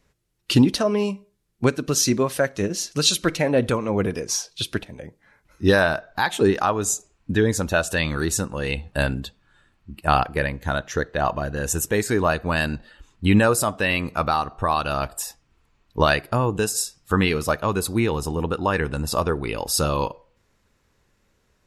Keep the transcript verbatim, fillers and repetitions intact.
Can you tell me what the placebo effect is? Let's just pretend I don't know what it is. Just pretending. Yeah. Actually, I was doing some testing recently and uh, getting kind of tricked out by this. It's basically like when you know something about a product, like, oh, this, for me, it was like, oh, this wheel is a little bit lighter than this other wheel. So